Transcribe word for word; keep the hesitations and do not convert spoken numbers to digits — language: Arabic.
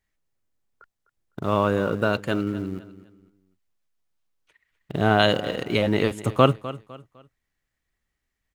اه يا- ده كان آه، يعني افتكرت.